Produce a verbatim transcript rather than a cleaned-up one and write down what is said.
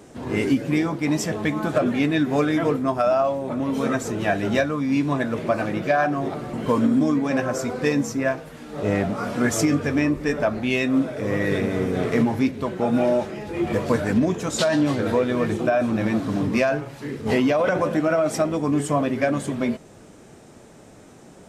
Eh, y creo que en ese aspecto también el voleibol nos ha dado muy buenas señales. Ya lo vivimos en los Panamericanos, con muy buenas asistencias. Eh, recientemente también eh, hemos visto cómo después de muchos años el voleibol está en un evento mundial eh, y ahora continuar avanzando con un sudamericano sub veinte.